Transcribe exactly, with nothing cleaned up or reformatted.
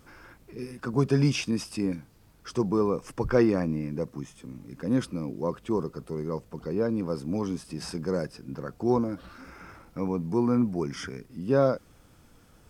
какой-то личности, что было в «Покаянии», допустим. И, конечно, у актера, который играл в «Покаянии», возможности сыграть дракона вот, было, наверное, больше. Я